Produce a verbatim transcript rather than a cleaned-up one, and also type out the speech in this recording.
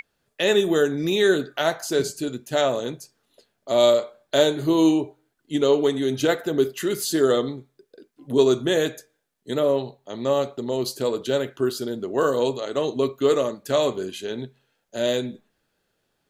anywhere near access to the talent, uh, and who, you know, when you inject them with truth serum, will admit, you know, I'm not the most telegenic person in the world. I don't look good on television. And